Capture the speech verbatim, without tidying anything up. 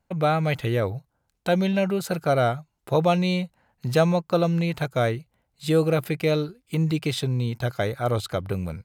बा मायथाइयाव, तामिलनाडु सोरखारा भवानी जामक्कलमनि थाखाय जिअग्राफिकेल इन्डिकेशननि थाखाय आरज गाबदोंमोन।